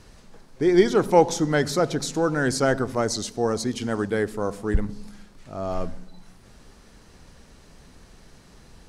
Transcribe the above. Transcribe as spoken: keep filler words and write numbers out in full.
These are folks who make such extraordinary sacrifices for us each and every day for our freedom. Uh,